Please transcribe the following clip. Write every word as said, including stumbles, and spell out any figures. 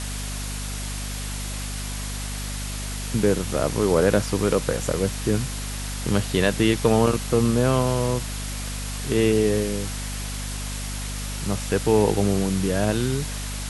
¿Verdad? Pues igual era súper O P esa cuestión. Imagínate ir como a un torneo, eh, no sé, po, como mundial.